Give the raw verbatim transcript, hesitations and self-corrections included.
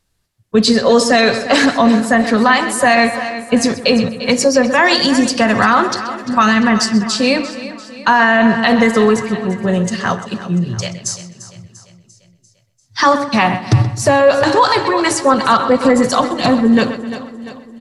which is also on the central line. So it's, it's also very easy to get around, while I mentioned the tube. Um, and there's always people willing to help if you need it. Healthcare. So I thought I'd bring this one up because it's often overlooked